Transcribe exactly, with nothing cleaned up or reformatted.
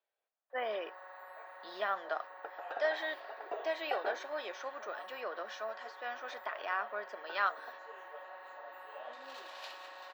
对，一样的。但是但是有的时候也说不准，就有的时候他虽然说是打压或者怎么样。